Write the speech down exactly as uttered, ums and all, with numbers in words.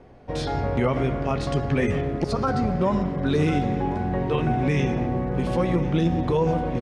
You have a part to play. So that you don't blame, don't blame. Before you blame God,